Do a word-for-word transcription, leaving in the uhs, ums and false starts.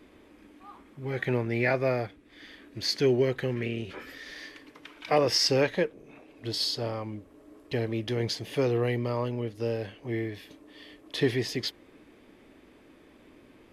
working on the other, I'm still working on the other circuit. Just um, going to be doing some further emailing with the with two fifty-six